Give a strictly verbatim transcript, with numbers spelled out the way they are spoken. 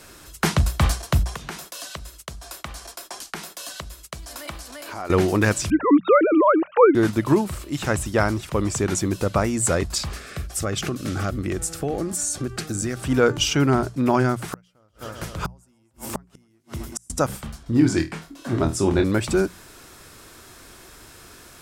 Hallo und herzlich willkommen zu einer neuen Folge The Groove. Ich heiße Jan, ich freue mich sehr, dass ihr mit dabei seid. Zwei Stunden haben wir jetzt vor uns mit sehr vieler schöner, neuer, fresher, housey, funky Stuff Music, wenn man es so nennen möchte.